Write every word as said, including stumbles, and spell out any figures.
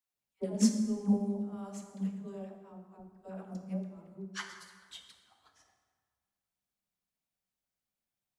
jeden z filmů uh, Spectacular a pak Anatomie pádu.